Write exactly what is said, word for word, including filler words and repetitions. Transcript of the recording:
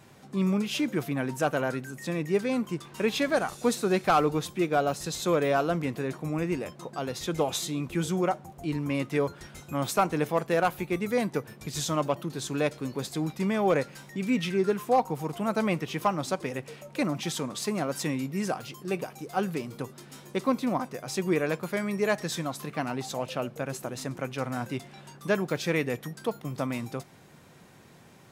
Il municipio, finalizzato alla realizzazione di eventi, riceverà questo decalogo, spiega l'assessore all'ambiente del comune di Lecco, Alessio Dossi. In chiusura, il meteo. Nonostante le forti raffiche di vento che si sono abbattute su Lecco in queste ultime ore, i vigili del fuoco fortunatamente ci fanno sapere che non ci sono segnalazioni di disagi legati al vento. E continuate a seguire Lecco F M in diretta sui nostri canali social per restare sempre aggiornati. Da Luca Cereda è tutto, appuntamento